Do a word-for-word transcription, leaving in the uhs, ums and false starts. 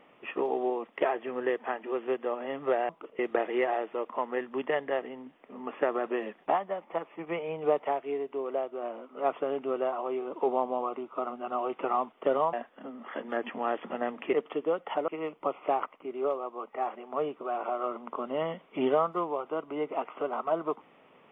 شروع آورد که از جمله پنج عضو دائم و بقیه اعضا کامل بودن در این مصوبه. بعد از تصویب این و تغییر دولت و رفتن دولت آقای اوباما و روی کار آمدن آقای ترامپ ترامپ خدمت شما عرض کنم که ابتدا تلاش با سختگیری‌ها و با تحریم‌هایی که برقرار میکنه ایران رو وادار به یک عکس‌العمل بکنه